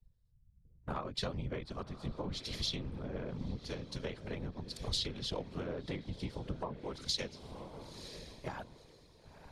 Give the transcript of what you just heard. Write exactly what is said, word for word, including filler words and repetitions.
Nou, ik zou niet weten wat dit in positieve zin uh, moet uh, teweeg brengen. Want als Sillissen op, uh, definitief op de bank wordt gezet, ja,